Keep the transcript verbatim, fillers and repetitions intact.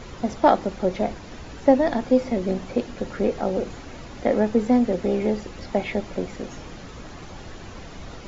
As part of the project, seven artists have been picked to create artworks that represent the various special places.